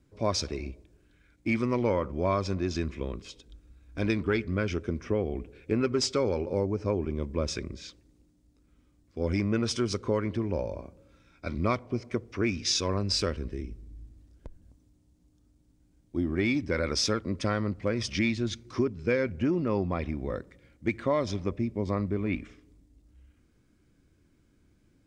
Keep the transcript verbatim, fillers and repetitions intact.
paucity, even the Lord was and is influenced, and in great measure controlled, in the bestowal or withholding of blessings. For he ministers according to law, and not with caprice or uncertainty. We read that at a certain time and place Jesus could there do no mighty work because of the people's unbelief.